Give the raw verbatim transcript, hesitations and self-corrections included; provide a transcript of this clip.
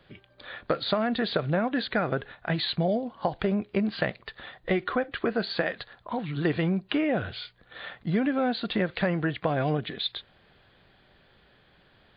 But scientists have now discovered a small hopping insect equipped with a set of living gears. University of Cambridge biologists